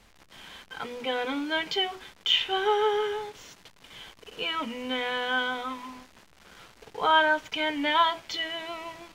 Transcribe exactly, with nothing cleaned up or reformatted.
I'm gonna learn to trust you now. What else can I do?